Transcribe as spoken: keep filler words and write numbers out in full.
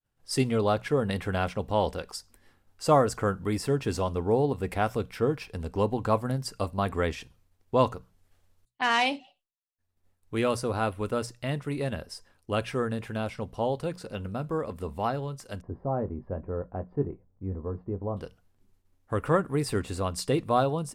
Senior Lecturer in International Politics. Sarah's current research is on the role of the Catholic Church in the global governance of migration. Welcome. Hi. We also have with us Andri Innes, Lecturer in International Politics and a member of the Violence and Society Center at City, University of London. Her current research is on state violence